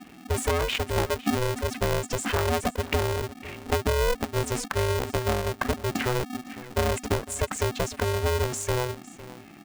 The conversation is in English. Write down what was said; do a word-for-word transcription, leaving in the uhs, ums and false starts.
Massage for the hands was raised as high as it would go, and now the user's grip of the ball could be tightened, raised about six inches from the window sill.